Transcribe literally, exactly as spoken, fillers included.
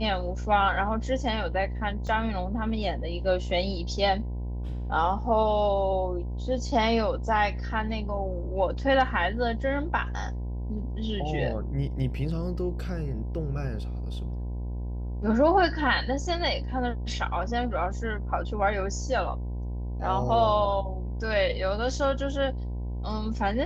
眼无双，然后之前有在看张云龙他们演的一个悬疑片，然后之前有在看那个我推的孩子的真人版日剧。哦，你你平常都看动漫啥的是吗？有时候会看，但现在也看的少，现在主要是跑去玩游戏了。然后、哦、对，有的时候就是嗯，反正